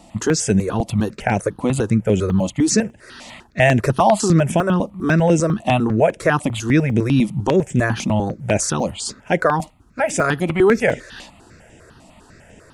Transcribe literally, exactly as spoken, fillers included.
Interests and the Ultimate Catholic Quiz. I think those are the most recent. And Catholicism and Fundamentalism and What Catholics Really Believe, both national bestsellers. Hi, Carl. Hi, Si. Good to be with you.